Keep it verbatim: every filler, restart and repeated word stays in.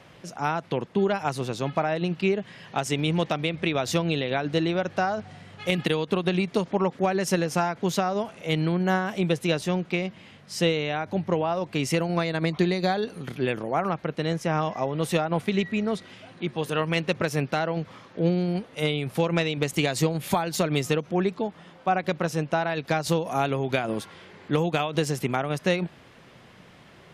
A tortura, asociación para delinquir, asimismo también privación ilegal de libertad, entre otros delitos por los cuales se les ha acusado en una investigación que se ha comprobado que hicieron un allanamiento ilegal, le robaron las pertenencias a, a unos ciudadanos filipinos y posteriormente presentaron un eh, informe de investigación falso al Ministerio Público para que presentara el caso a los juzgados. Los juzgados desestimaron este